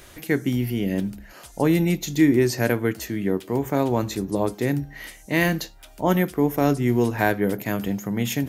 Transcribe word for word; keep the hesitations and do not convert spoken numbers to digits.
your B V N, all you need to do is head over to your profile once you've logged in, and on your profile you will have your account information